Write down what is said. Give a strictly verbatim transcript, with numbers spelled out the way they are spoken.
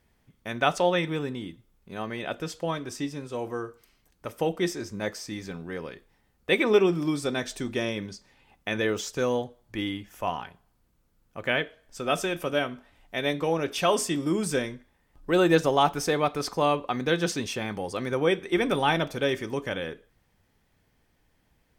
And that's all they really need. You know what I mean? At this point, the season's over. The focus is next season, really. They can literally lose the next two games, and they will still be fine. Okay? So that's it for them. And then going to Chelsea losing, really there's a lot to say about this club. I mean, they're just in shambles. I mean, the way, even the lineup today, if you look at it,